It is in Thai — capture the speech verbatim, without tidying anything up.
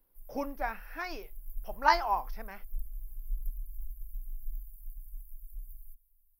คุณจะให้ผมไล่ออกใช่ไหม